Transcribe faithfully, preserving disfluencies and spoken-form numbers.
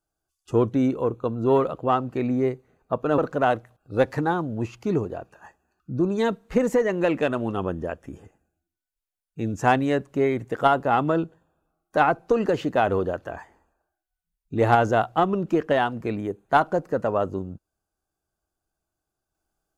چھوٹی اور کمزور اقوام کے لیے اپنا برقرار رکھنا مشکل ہو جاتا ہے۔ دنیا پھر سے جنگل کا نمونہ بن جاتی ہے۔ انسانیت کے ارتقاء کا عمل تعطل کا شکار ہو جاتا ہے۔ لہٰذا امن کے قیام کے لیے طاقت کا توازن